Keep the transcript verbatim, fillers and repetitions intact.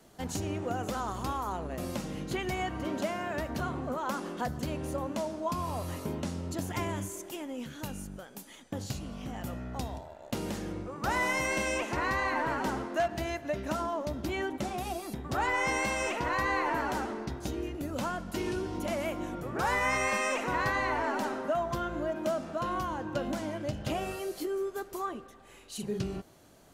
And she was a harlot. She lived in Jericho, her dick's on the wall. Just ask any husband, she had them all. Rahab, the biblical beauty. Rahab, she knew her duty. Rahab, the one with the bod. But when it came to the point, she believed